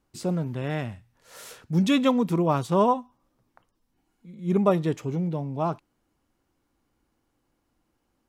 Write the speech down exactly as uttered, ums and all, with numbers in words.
있었는데 문재인 정부 들어와서 이른바 이제 조중동과